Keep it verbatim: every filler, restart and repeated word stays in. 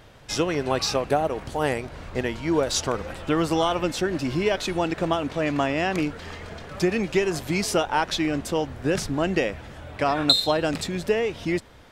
Brazilian like Salgado playing in a U S tournament. There was a lot of uncertainty. He actually wanted to come out and play in Miami. Didn't get his visa actually until this Monday. Got on a flight on Tuesday. He's